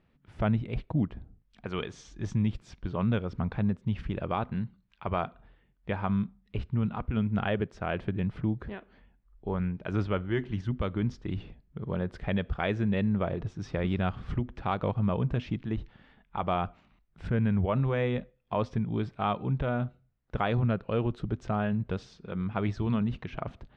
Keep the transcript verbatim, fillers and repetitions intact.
fand ich echt gut. Also es ist nichts Besonderes, man kann jetzt nicht viel erwarten, aber wir haben echt nur ein Apfel und ein Ei bezahlt für den Flug. Ja. Und also es war wirklich super günstig. Wir wollen jetzt keine Preise nennen, weil das ist ja je nach Flugtag auch immer unterschiedlich. Aber für einen One-Way aus den U S A unter dreihundert Euro zu bezahlen, das ähm, habe ich so noch nicht geschafft.